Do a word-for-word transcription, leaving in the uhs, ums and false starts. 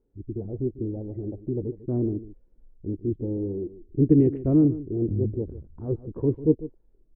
Und die Laufmittel werden wahrscheinlich viele weg sein. Und, und sie ist da hinter mir gestanden. Wir haben es wirklich ausgekostet.